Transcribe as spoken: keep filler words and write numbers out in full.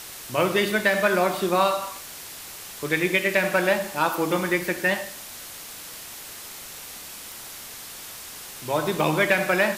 मरुदेश्वर temple Lord Shiva को dedicated temple है, आप फोटो में देख सकते हैं। बहुत ही भव्य टेम्पल है।